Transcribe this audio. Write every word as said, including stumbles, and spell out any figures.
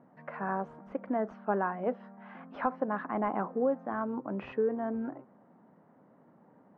Podcast Signals for Life. Ich hoffe, nach einer erholsamen und schönen